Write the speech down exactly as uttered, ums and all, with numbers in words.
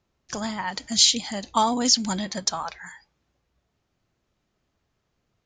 glad, as she had always wanted a daughter.